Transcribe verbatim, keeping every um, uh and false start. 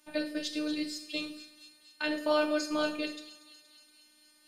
festival is spring and farmers market.